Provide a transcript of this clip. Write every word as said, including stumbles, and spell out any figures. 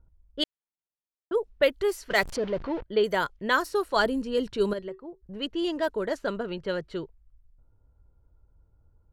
ఈ వ్యాధులు పెట్రస్ ఫ్రాక్చర్లకు లేదా నాసోఫారింజియల్ ట్యూమర్లకు ద్వితీయంగా కూడా సంభవించవచ్చు.